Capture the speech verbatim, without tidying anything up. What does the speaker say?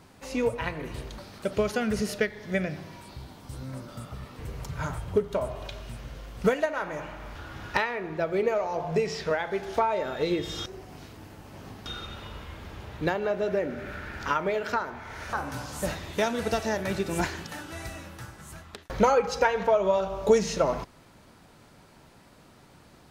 makes you angry? The person disrespect women. Ah, good thought. Well done, Amir. And the winner of this rapid fire is none other than Amir Khan. Yeah, मुझे पता था यार मैं जीतूंगा. Now it's time for our quiz round.